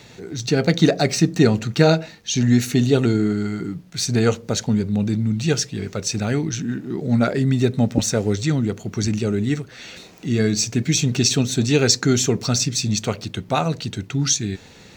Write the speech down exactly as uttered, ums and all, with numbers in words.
Je ne dirais pas qu'il a accepté. En tout cas, je lui ai fait lire le... C'est d'ailleurs parce qu'on lui a demandé de nous le dire, parce qu'il n'y avait pas de scénario. Je... On a immédiatement pensé à Rochdy, on lui a proposé de lire le livre. Et euh, c'était plus une question de se dire, est-ce que sur le principe, c'est une histoire qui te parle, qui te touche et...